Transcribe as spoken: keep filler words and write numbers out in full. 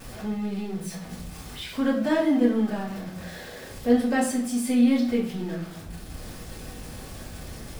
cu umilință și cu răbdare îndelungată, pentru ca să ți se ierte vina.